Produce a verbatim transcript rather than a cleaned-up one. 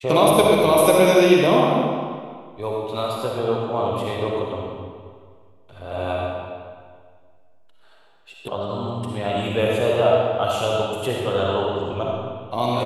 Tınaztepe, Tınaztepe'de değildi ama. Yok, Tınaztepe'de okumadım. Şeyde okudum. Ee, işte adını unuttum yani. İBF'de aşağı dokuz çeşmelerde okudum ben. Anladım.